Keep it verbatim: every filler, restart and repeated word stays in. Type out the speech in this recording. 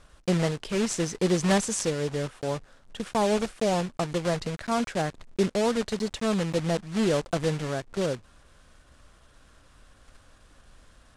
In many cases, it is necessary, therefore, to follow the form of the renting contract in order to determine the net yield of indirect goods.